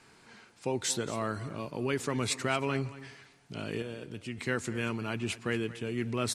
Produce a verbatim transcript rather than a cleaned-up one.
folks that are uh, away from us traveling, uh, that you'd care for them. And I just pray that uh, you'd bless